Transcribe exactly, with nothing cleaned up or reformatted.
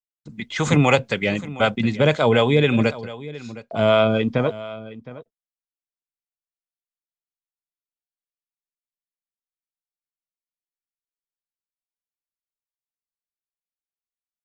بتشوف المرتب، يعني بيبقى بالنسبه لك اولويه للمرتب. آه انت ب...